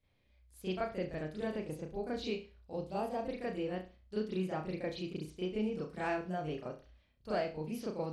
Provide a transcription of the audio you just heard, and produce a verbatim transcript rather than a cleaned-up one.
Sepak temperatura ќе се покачи од два запирка девет до три запирка четири степени до крајот на векот. Тоа е повисоко од